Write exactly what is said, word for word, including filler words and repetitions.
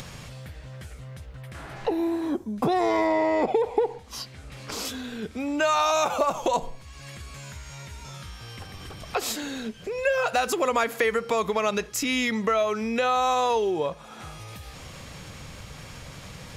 Bitch! No! No! That's one of my favorite Pokemon on the team, bro. No!